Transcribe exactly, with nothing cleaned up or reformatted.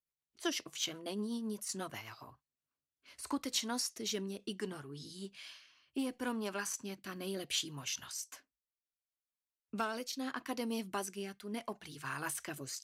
Což ovšem není nic nového. Skutečnost, že mě ignorují, je pro mě vlastně ta nejlepší možnost. Válečná akademie v Basgiatu neoplývá laskavostí.